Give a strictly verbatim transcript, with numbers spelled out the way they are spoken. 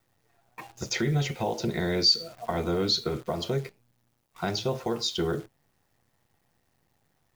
The three metropolitan areas are those of Brunswick, Hinesville-Fort Stewart,